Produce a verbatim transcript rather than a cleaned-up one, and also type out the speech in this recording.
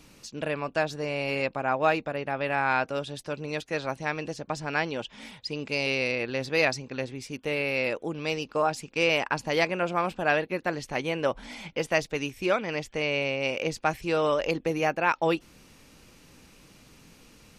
remotas de Paraguay para ir a ver a todos estos niños que desgraciadamente se pasan años sin que les vea, sin que les visite un médico, así que hasta allá que nos vamos para ver qué tal está yendo esta expedición en este espacio El Pediatra hoy.